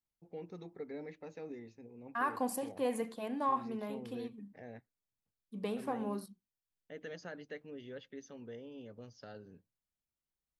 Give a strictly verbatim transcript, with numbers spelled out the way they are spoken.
por conta do programa espacial deles, entendeu? Não Ah, por, com sei lá, certeza, que é se enorme, né? desenvolver. Incrível. É, E bem também. famoso. Aí também essa área de tecnologia, eu acho que eles são bem avançados.